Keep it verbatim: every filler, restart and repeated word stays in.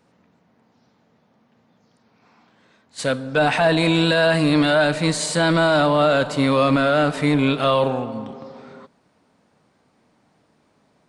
سبح لله ما في السماوات وما في الأرض